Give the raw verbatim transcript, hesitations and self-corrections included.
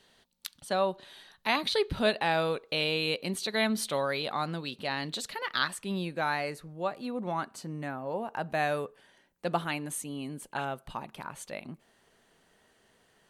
So I actually put out a Instagram story on the weekend, just kind of asking you guys what you would want to know about the behind the scenes of podcasting.